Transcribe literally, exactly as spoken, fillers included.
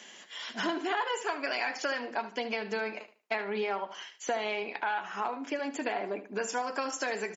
That is something like, actually, I'm, I'm thinking of doing a reel saying uh, how I'm feeling today. Like, this roller coaster is